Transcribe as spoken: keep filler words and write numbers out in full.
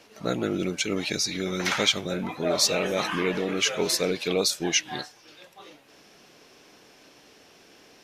من نمیدونم چرا به کسی که به وظیفش عمل میکنه سر وقت میره دانشگاه و سر کلاس فحش میده.